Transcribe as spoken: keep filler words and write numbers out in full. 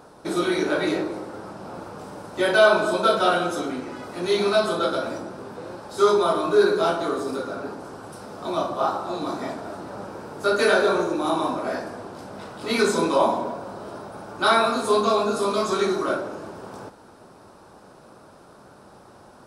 சொல்லுவீங்க ரவிய கேட்டா சொந்தக்காரன்னு சொல்லுவீங்க. நீங்க தான் சொந்தக்காரங்க. சிவகுமார் வந்து கார்த்தியோட சொந்தக்காரர், அவங்க அப்பா அவங்க மகன். சத்யராஜ் அவங்களுக்கு மாமா முறை. நீங்க சொந்தம், நாங்க வந்து சொந்தம் வந்து சொந்தம் சொல்லிக்க கூடாது.